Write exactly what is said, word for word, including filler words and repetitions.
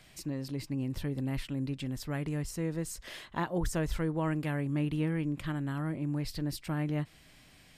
Listeners listening in through the National Indigenous Radio Service, uh, also through Warrangurri Media in Kununurra in Western Australia.